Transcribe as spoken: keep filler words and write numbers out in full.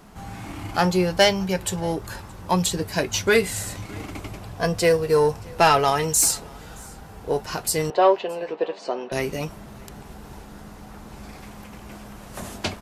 and you'll then be able to walk onto the coach roof and deal with your bow lines, or perhaps indulge in a little bit of sunbathing.